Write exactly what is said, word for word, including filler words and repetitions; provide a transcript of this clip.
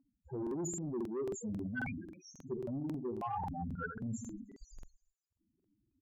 to loosen the grips on the leaders, to only rely on their instincts.